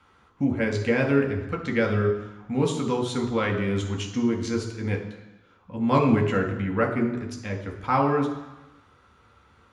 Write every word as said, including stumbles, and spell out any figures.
who has gathered and put together most of those simple ideas which do exist in it, among which are to be reckoned its active powers,